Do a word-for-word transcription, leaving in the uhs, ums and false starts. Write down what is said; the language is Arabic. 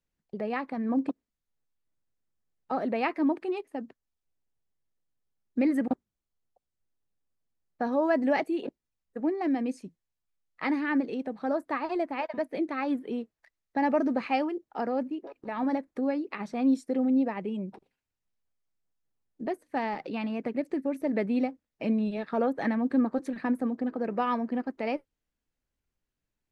البياع كان ممكن اه البياع كان ممكن يكسب من الزبون. فهو دلوقتي الزبون لما مشي، انا هعمل ايه؟ طب خلاص، تعالى تعالى بس انت عايز ايه؟ فانا برضو بحاول اراضي العملاء بتوعي عشان يشتروا مني بعدين. بس ف يعني هي تكلفة الفرصة البديلة اني خلاص انا ممكن ما اخدش الخمسة، ممكن اخد اربعة، ممكن اخد ثلاثة.